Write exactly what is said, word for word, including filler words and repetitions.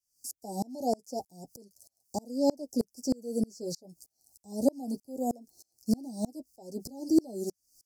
Spammer അയച്ച ആപ്പിൽ അറിയാതെ ക്ലിക്ക് ചെയ്തതിന് ശേഷം അരമണിക്കൂറോളം ഞാൻ ആകെ പരിഭ്രാന്തിയിലായിരുന്നു.